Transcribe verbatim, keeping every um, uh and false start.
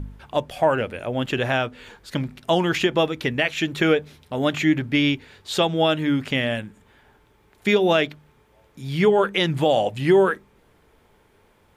a part of it. I want you to have some ownership of it, connection to it. I want you to be someone who can feel like you're involved. You're